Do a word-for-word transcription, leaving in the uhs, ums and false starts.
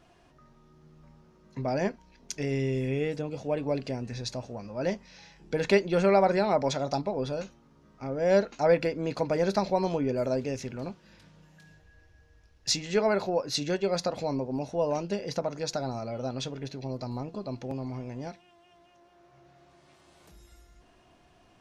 Vale. Eh, tengo que jugar igual que antes he estado jugando, ¿vale? Pero es que yo solo la partida no me la puedo sacar tampoco, ¿sabes? A ver, a ver, que mis compañeros están jugando muy bien, la verdad, hay que decirlo, ¿no? Si yo llego a ver jugado, si yo llego a estar jugando como he jugado antes, esta partida está ganada, la verdad. No sé por qué estoy jugando tan manco, tampoco nos vamos a engañar.